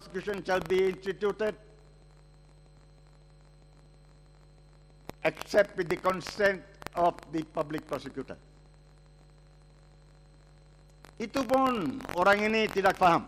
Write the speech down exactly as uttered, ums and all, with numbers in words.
prosecution shall be instituted except with the consent of the public prosecutor. Itu pun orang ini tidak paham.